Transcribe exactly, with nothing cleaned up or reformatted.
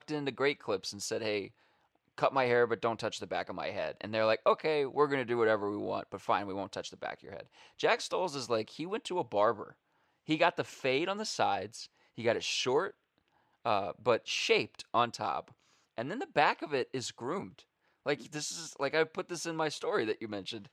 into Great Clips and said, hey, cut my hair, but don't touch the back of my head. And they're like, okay, we're going to do whatever we want, but fine, we won't touch the back of your head. Jack Stoles is like, he went to a barber. He got the fade on the sides. He got it short, uh, but shaped on top. And then the back of it is groomed. Like, this is, like, I put this in my story that you mentioned.